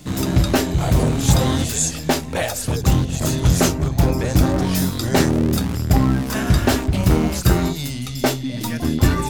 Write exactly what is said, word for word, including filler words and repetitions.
I don't sneeze, pass the peas, Superman bend the sugar. I don't sneeze,